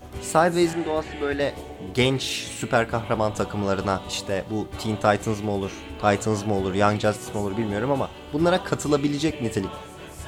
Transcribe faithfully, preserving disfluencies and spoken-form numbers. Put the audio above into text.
Sideways'in doğası böyle genç süper kahraman takımlarına, işte bu Teen Titans mı olur, Titans mı olur, Young Justice mı olur bilmiyorum ama bunlara katılabilecek nitelik